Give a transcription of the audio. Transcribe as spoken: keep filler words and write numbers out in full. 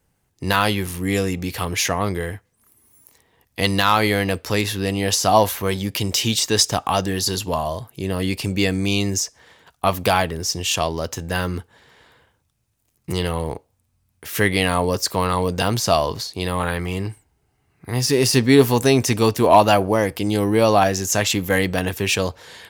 now you've really become stronger. And now you're in a place within yourself where you can teach this to others as well. You know, you can be a means of guidance, inshallah, to them, you know, figuring out what's going on with themselves. You know what I mean? And it's, it's a beautiful thing to go through all that work, and you'll realize it's actually very beneficial.